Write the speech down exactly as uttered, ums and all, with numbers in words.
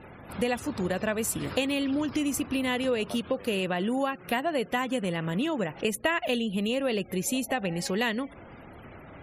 de la futura travesía. En el multidisciplinario equipo que evalúa cada detalle de la maniobra está el ingeniero electricista venezolano